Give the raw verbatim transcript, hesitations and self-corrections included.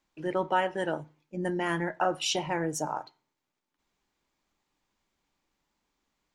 little by little, in the manner of Scheherazade.